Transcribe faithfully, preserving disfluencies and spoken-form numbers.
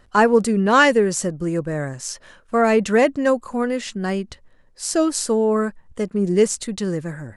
I will do neither, said Bleoberis, for I dread no Cornish knight so sore that me list to deliver her.